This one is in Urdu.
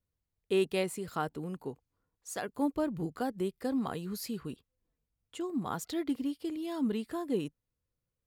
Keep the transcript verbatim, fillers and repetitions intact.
ایک ایسی خاتون کو سڑکوں پر بھوکا دیکھ کر مایوسی ہوئی جو ماسٹر ڈگری کے لیے امریکہ گئی۔